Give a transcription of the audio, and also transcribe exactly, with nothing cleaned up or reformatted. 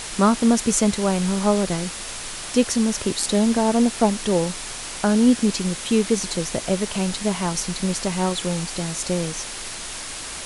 Martha must be sent away on her holiday. Dixon must keep stern guard on the front door, only admitting the few visitors that ever came to the house into Mister Howell's rooms downstairs.